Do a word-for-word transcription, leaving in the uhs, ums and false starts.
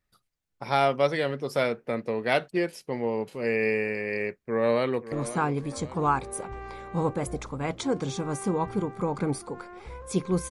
Ajá, básicamente, o sea, tanto gadgets como eh, probar lo que... Saljeviće Kolarca. Ovo pesničko veče održava se u okviru programskog ciklusa